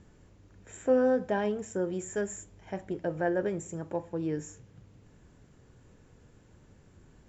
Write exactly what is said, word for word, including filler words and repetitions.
fur dyeing services have been available in Singapore for years